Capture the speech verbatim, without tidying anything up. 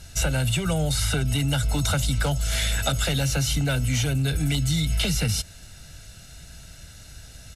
À la violence des narcotrafiquants après l'assassinat du jeune Mehdi Kessassi.